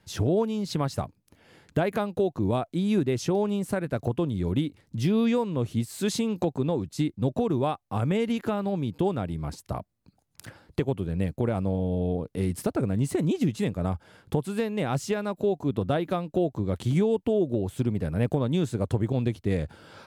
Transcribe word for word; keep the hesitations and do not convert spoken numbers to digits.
承認しました。大韓航空は イーユー で承認されたことにより、じゅうよんの必須申告のうち残るはアメリカのみとなりました。ってことでね、これあのーえー、いつだったかな、にせんにじゅういちねんかな、突然ね、アシアナ航空と大韓航空が企業統合するみたいなね、このニュースが飛び込んできて、